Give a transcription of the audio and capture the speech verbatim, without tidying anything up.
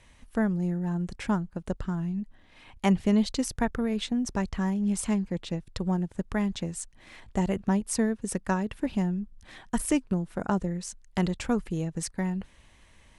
firmly around the trunk of the pine, and finished his preparations by tying his handkerchief to one of the branches, that it might serve as a guide for him, a signal for others, and a trophy of his grandfather.